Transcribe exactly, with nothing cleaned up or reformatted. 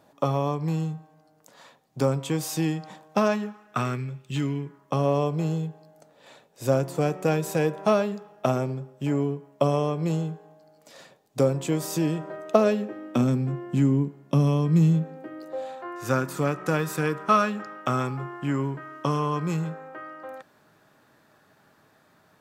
are me. Don't you see I am, you are me. That's what I said, I am, you are me. Don't you see I am, you are me. That's what I said, I am, you are me.